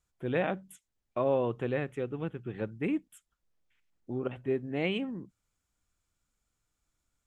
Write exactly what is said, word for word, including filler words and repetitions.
طلعت. اه طلعت يا دوبك اتغديت ورحت نايم.